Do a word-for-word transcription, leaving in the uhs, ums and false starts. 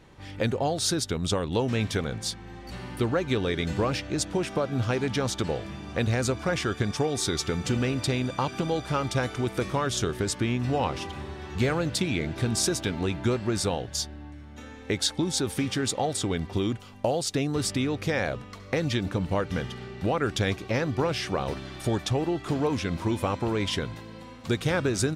And all systems are low maintenance. The regulating brush is push-button height adjustable and has a pressure control system to maintain optimal contact with the car surface being washed, guaranteeing consistently good results. Exclusive features also include all stainless steel cab, engine compartment, water tank and brush shroud for total corrosion-proof operation. The cab is in